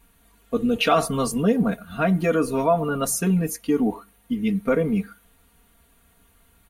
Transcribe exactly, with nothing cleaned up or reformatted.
Одночасно з ними Ганді розвивав ненасильницький рух, і він переміг.